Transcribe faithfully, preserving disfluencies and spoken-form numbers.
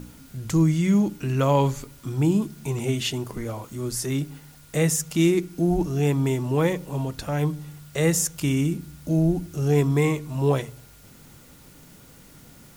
Do you love me in Haitian Creole? You will say, est-ce que ou reme moi? One more time. Est-ce que ou reme moi?